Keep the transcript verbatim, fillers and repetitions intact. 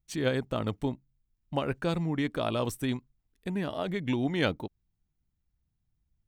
തുടർച്ചയായ തണുപ്പും മഴക്കാർ മൂടിയ കാലാവസ്ഥയും എന്നെ ആകെ ഗ്ലൂമിയാക്കും.